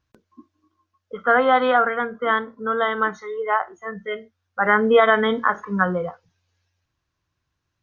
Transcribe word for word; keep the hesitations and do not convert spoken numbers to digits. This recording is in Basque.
Eztabaidari aurrerantzean nola eman segida izan zen Barandiaranen azken galdera.